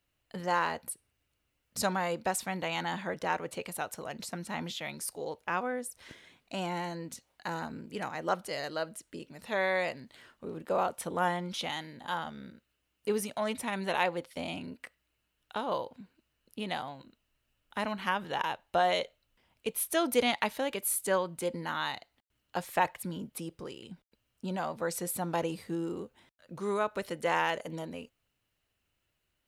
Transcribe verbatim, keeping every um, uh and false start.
that, so my best friend Diana, her dad would take us out to lunch sometimes during school hours. And, um, you know, I loved it. I loved being with her, and we would go out to lunch. And um, it was the only time that I would think, oh, you know, I don't have that. But it still didn't, I feel like it still did not affect me deeply, you know, versus somebody who grew up with a dad and then they